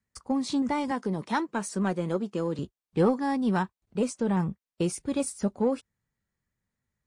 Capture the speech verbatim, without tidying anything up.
スコンシン大学のキャンパスまで伸びており、両側にはレストラン、エスプレッソコーヒー